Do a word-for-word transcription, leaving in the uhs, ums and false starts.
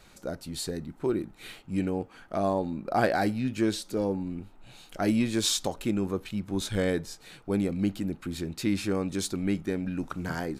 that you said you put in. You know, um, are, are you just um, are you just stalking over people's heads when you're making a presentation just to make them look nice?